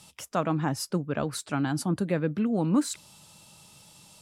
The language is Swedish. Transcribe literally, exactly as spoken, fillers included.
av de här stora ostronen som tog över blåmus.